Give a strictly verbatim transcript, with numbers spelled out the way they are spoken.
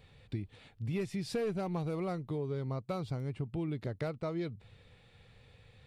dieciséis damas de blanco de Matanza han hecho pública carta abierta